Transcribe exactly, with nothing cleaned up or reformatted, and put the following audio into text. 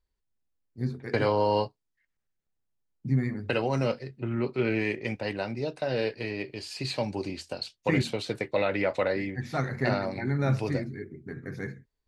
Es- eh, eh, Pero, dime, dime. pero bueno, eh, lo- eh, en Tailandia ta- eh, eh, sí son budistas, por Sí, eso se te colaría por ahí exacto, es que en, en am, Tailandia sí, Buda. eh, eh, empecé.